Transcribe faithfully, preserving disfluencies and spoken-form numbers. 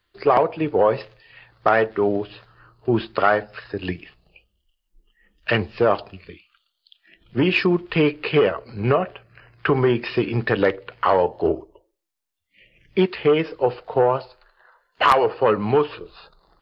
loudly voiced by those who strive the least. And certainly, we should take care not to make the intellect our goal. It has, of course, powerful muscles